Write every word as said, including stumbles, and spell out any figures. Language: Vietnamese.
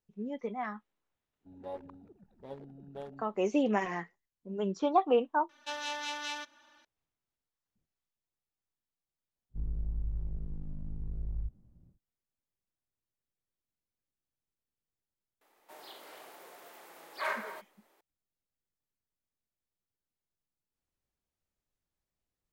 Như thế nào? Bom bom bom. Có cái gì mà mình chưa nhắc đến không?